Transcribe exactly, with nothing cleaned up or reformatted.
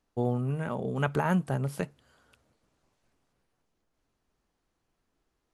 o una, o una planta, no sé.